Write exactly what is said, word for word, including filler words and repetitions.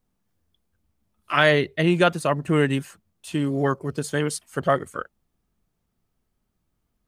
I and he got this opportunity f- to work with this famous photographer.